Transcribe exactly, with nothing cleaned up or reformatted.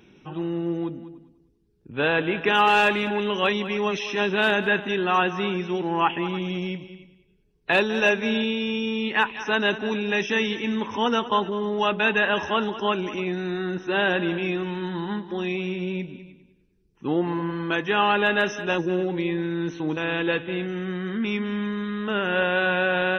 ذلك عالم الغيب والشهادة العزيز الرحيم الذي أحسن كل شيء خلقه وبدأ خلق الإنسان من طين ثم جعل نسله من سلالة من ماء